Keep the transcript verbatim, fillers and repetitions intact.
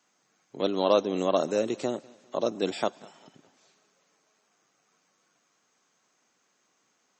والمراد من وراء ذلك رد الحق